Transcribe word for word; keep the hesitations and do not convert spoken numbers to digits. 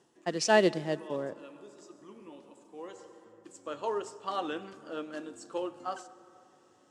I decided to head for it. Um, this is a blue note, of course. It's by Horace Parlan, um, and it's called Us.